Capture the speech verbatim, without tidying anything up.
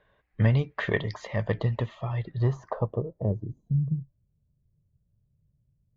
Many critics have identified this couple as a single.